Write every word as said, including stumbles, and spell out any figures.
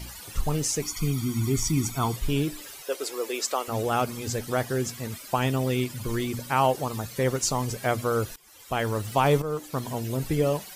the twenty sixteen Ulysses L P that was released on Loud Music Records, and Finally Breathe Out, one of my favorite songs ever by Reviver from Olympia.